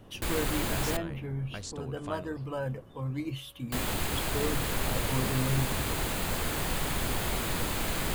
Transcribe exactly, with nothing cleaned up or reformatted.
were the Avengers for the Mother Blood Oriste, stored by Order.